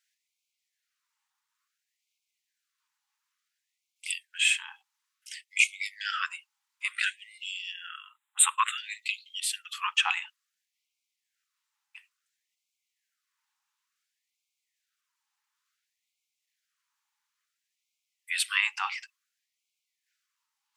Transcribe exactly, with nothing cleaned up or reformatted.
مش مش مجمع عادي، يمكن أكون مسقطها، يمكن أكون لسه متفرجتش عليها. اسمها ايه انت قلت؟